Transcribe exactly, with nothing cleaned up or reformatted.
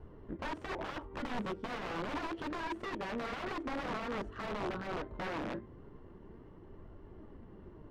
But so often as a human, you know, if you're going to see them, they're always going to always hiding behind a corner.